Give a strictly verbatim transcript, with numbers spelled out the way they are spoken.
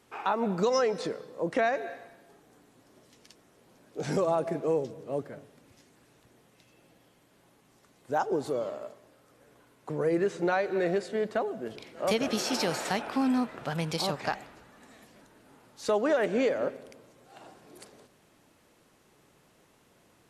I'm going to, okay? I could, oh, okay. That was a greatest night in the history of television. Okay. テレビ史上最高の場面でしょうか。So we are here